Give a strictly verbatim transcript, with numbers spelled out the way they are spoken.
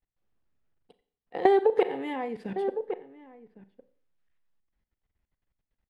آه ممكن أعملها عادي صح.